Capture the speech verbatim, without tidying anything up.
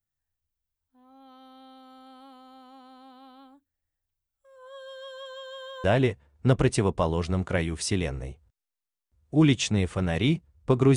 Далее, на противоположном краю Вселенной. Уличные фонари погрузились